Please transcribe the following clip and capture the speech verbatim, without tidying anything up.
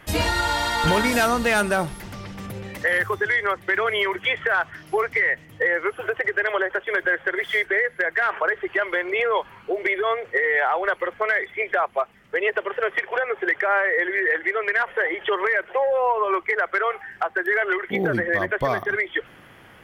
Molina, ¿dónde anda? Eh, José Luis, no, Perón y Urquiza, porque eh, resulta ser que tenemos la estación de servicio I P F acá, parece que han vendido un bidón eh, a una persona sin tapa. Venía esta persona circulando, se le cae el, el bidón de nafta y chorrea todo lo que es la Perón hasta llegar a la Urquiza. Uy, desde papá. La estación de servicio.